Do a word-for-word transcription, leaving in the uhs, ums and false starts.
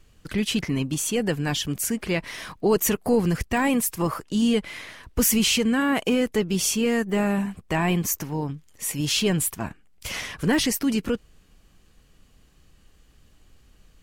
Заключительная беседа в нашем цикле о церковных таинствах, и посвящена эта беседа таинству священства. В нашей студии